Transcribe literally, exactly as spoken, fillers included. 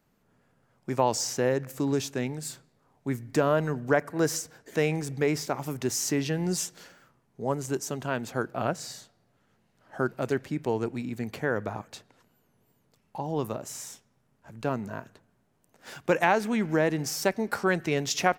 We've all said foolish things. We've done reckless things based off of decisions, ones that sometimes hurt us, hurt other people that we even care about. All of us have done that. But as we read in Second Corinthians chapter